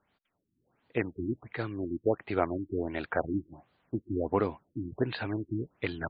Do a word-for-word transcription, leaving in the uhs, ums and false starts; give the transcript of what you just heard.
En política militó activamente en el carlismo y colaboró intensamente en la